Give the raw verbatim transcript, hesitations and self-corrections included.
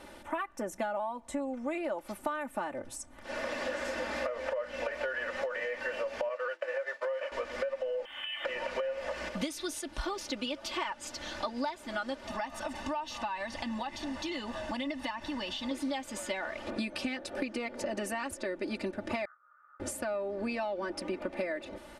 Practice got all too real for firefighters. I have approximately thirty to forty acres of moderate to heavy brush with minimal east winds. This was supposed to be a test, a lesson on the threats of brush fires and what to do when an evacuation is necessary. You can't predict a disaster, but you can prepare. So we all want to be prepared.